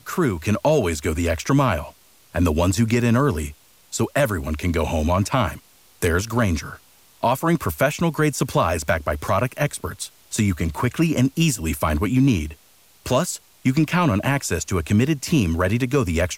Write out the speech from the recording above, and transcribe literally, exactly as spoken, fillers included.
Crew can always go the extra mile, and the ones who get in early so everyone can go home on time. There's Grainger, offering professional-grade supplies backed by product experts so you can quickly and easily find what you need. Plus, you can count on access to a committed team ready to go the extra